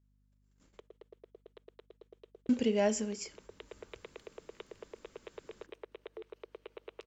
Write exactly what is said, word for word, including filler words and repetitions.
привязывать